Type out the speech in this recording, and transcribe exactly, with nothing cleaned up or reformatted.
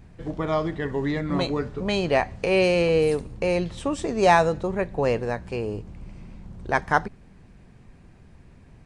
recuperado y que el gobierno Mi, ha vuelto. Mira, eh, el subsidiado, tú recuerdas que la capital